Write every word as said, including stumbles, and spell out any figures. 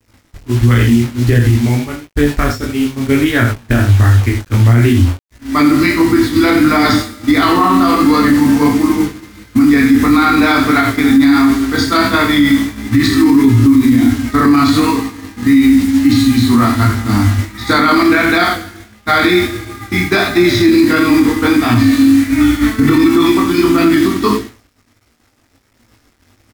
Kedua ini menjadi momen pesta seni menggeliat dan bangkit kembali. Pandemi covid sembilan belas di awal tahun dua ribu dua puluh menjadi penanda berakhirnya pesta tari di seluruh dunia, termasuk di I S I Surakarta. Secara mendadak, tari tidak diizinkan untuk pentas. Gedung-gedung pertunjukan ditutup,